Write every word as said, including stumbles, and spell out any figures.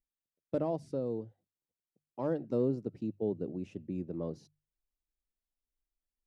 But also, aren't those the people that we should be the most